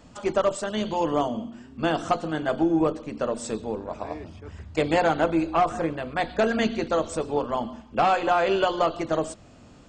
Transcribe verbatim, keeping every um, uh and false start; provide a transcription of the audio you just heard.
की तरफ से नहीं बोल रहा हूं, मैं खत्म नबूवत की तरफ से बोल रहा हूं कि मेरा नबी आखिरी ने, मैं कलमे की तरफ से बोल रहा हूं, ला इलाहा इल्लल्लाह की तरफ से।